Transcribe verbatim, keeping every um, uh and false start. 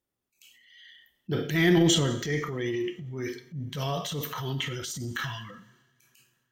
The panels are decorated with dots of contrasting color.